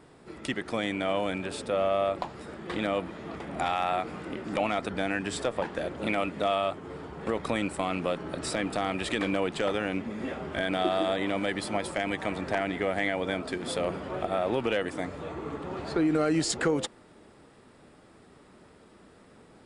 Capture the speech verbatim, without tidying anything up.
Keep it clean, though, and just, uh, you know, uh, going out to dinner, just stuff like that. You know, uh, real clean fun, but at the same time, just getting to know each other, and, and uh, you know, maybe somebody's family comes in town, you go hang out with them, too. So uh, a little bit of everything. So, you know, I used to coach